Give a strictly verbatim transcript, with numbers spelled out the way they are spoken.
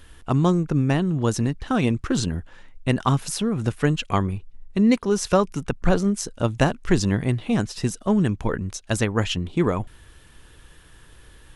Among the men was an Italian prisoner, an officer of the French army, and Nicholas felt that the presence of that prisoner enhanced his own importance as a Russian hero.